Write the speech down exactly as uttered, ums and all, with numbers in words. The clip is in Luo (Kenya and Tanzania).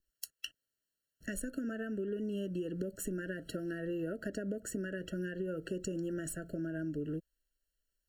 Asako marambulu nie dier boksi maratong' ariyo kata boksi maratong' ariyo okete nyim asako marambulu.